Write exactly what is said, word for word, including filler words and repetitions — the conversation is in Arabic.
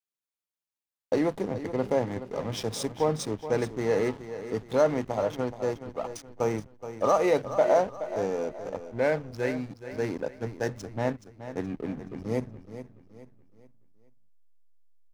ايوه كده، انت كده فاهم، يبقى ماشيه في سيكونس والتالت هي ايه، اترمت علشان التالت يبقى احسن. طيب رايك بقى في في افلام زي زي الافلام بتاعت زمان، ال- ال- اللي هي